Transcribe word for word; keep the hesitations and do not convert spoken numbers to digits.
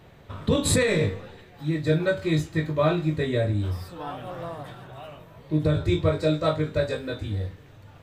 तुझसे ये जन्नत के इस्तिकबाल की तैयारी है। तू धरती पर चलता फिरता जन्नती है।